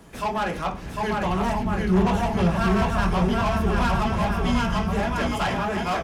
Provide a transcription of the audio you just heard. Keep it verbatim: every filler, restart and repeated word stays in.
เข้ามาเลยครับเข้ามาตอนแรกเข้ามาเลยรู้ว่าข้อมือห้าห้าครับพี่น้องรู้ว่าครับพี่ทำแย้มแจ่มใสมากเลยครับ